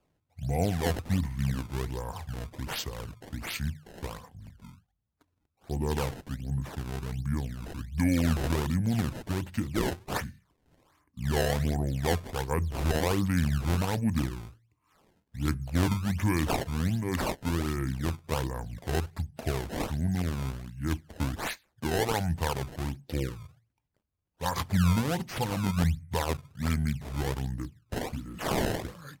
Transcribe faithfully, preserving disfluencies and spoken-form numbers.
ما وقتی ریق رحمت سر کشید فهمیدیم. خدا رفتگون فرارم بیاموزه دوزاریمون افتاد که داشتی. لامروت فقط جال اینجا نبوده. یک گرگی تو اسمون داشته، یه قلمکار تو کارتون و یه کشتارم طرف قوم. وقتی مرد فهمیدیم بد نمیگذارونده پیرش